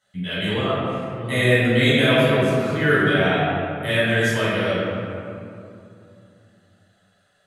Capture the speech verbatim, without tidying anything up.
Nebula, and the main battlefield is clear of that, and there's like a